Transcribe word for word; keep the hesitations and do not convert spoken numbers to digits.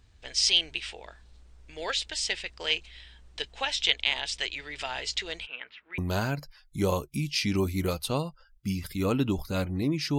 been seen before. More specifically, the question asks that you revise to enhance. مرد یا ایچیرو هیراتا بی خیال دختر نمیشه